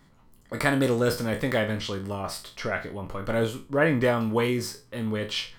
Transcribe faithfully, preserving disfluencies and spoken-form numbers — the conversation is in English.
I kind of made a list, and I think I eventually lost track at one point. But I was writing down ways in which